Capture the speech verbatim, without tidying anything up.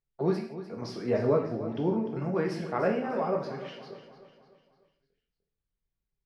جوزي مص يعني واجبه ودوره إن هو يصرف عليّا وعلى مصاريفي الشخصية.